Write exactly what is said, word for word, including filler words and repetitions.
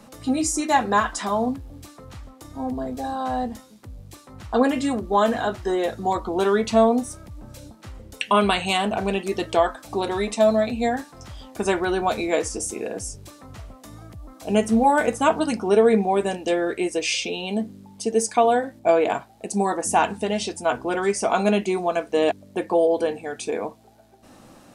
Can you see that matte tone? Oh my god. I'm gonna do one of the more glittery tones on my hand. I'm gonna do the dark glittery tone right here because I really want you guys to see this. And it's more, it's not really glittery more than there is a sheen to this color. Oh yeah, it's more of a satin finish. It's not glittery. So I'm gonna do one of the, the gold in here too.